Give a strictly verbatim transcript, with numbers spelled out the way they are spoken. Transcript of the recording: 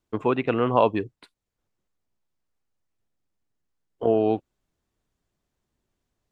من فوق دي كان لونها ابيض. و...